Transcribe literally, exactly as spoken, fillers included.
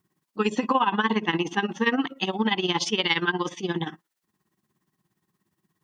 Goizeko hamarretan izan zen egunari hasiera emango ziona.